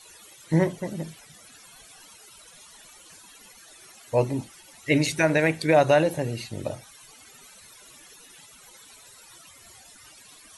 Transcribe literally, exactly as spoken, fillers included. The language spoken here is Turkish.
Oğlum enişten demek ki bir adalet arayışında.